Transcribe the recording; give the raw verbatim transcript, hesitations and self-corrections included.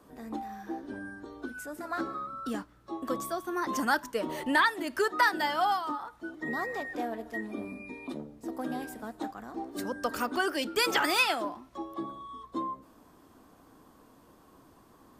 旦那、ごちそうさま。いや、ごちそうさまじゃなくて、なんで食ったんだよ。なんでって言われても、そこにアイスがあったから。ちょっとかっこよく言ってんじゃねえよ。